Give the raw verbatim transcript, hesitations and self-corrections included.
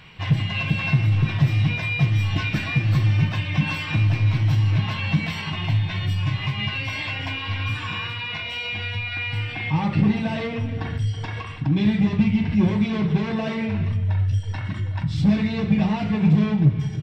आखिरी लाइन मेरी देवी गीत की होगी और दो लाइन स्वर्गीय विराट विजोग